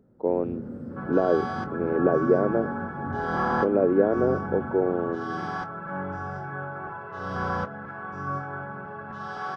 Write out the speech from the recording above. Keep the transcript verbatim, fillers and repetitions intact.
con la, eh, la Diana, con la Diana o con